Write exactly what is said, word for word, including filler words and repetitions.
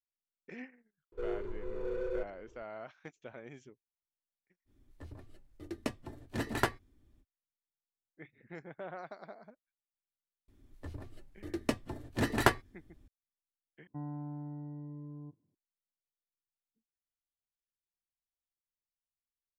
Parce, no, está, está, está eso.